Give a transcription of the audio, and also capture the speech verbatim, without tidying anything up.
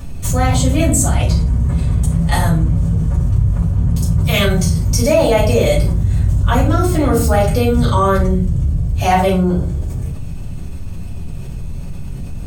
flash of insight. Um, and today I did. I'm often reflecting on having